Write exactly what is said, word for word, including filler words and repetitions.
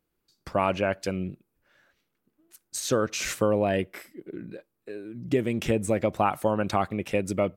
project and search for like giving kids like a platform and talking to kids about